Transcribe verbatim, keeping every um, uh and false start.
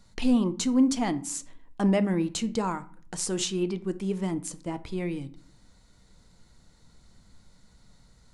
pain too intense, a memory too dark associated with the events of that period.